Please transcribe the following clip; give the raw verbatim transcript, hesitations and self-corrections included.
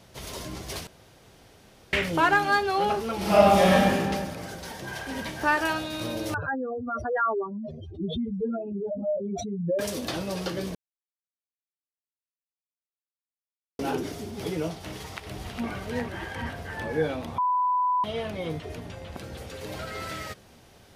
Parang ano, parang ano, makalawang. Yung silver lang, yung silver, ano, maganda. Ayun, no? Ayun. Ayun. Ayan, eh.